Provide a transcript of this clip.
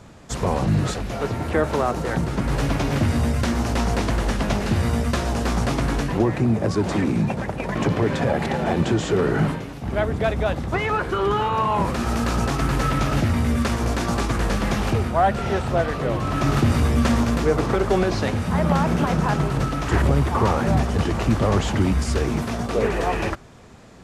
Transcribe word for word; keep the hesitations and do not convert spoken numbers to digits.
Spawns. Let's be careful out there. Working as a team to protect and to serve. Driver's got a gun. Leave us alone! Why don't you just let her go? We have a critical missing. I lost my puppy. To fight crime and to keep our streets safe.